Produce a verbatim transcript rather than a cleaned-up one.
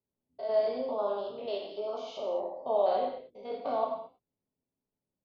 early morning radio show called The Talk